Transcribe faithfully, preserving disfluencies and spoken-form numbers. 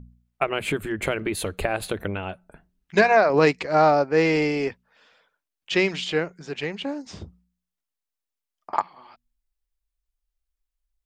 I'm not sure if you're trying to be sarcastic or not. No, no, like uh, they James Jones. Is it James Jones? Oh,